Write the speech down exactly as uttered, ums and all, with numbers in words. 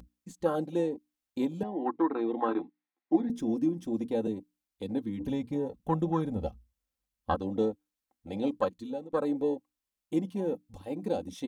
സ്റ്റാൻഡിലെ എല്ലാ ഓട്ടോ ഡ്രൈവർമാരും ഒരു ചോദ്യവും ചോദിക്കാതെ എന്നെ വീട്ടിലേക്ക് കൊണ്ടുപോയിരുന്നതാ. അതുകൊണ്ട് നിങ്ങൾ പറ്റില്ല എന്ന് പറയുമ്പോ എനിക്ക് ഭയങ്കര അതിശയം.